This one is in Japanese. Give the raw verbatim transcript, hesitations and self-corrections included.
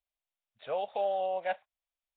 情報が